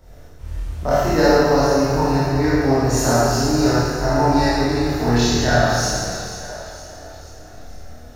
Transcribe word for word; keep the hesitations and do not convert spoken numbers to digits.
وقتی در رو باز میکنه بوی قرمه سبزی میاد، اما میاد میبینی خورشت کرفس.